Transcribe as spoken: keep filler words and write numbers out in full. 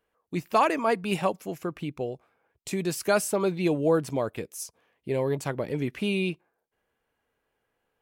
we thought it might be helpful for people to discuss some of the awards markets. You know, we're going to talk about M V P,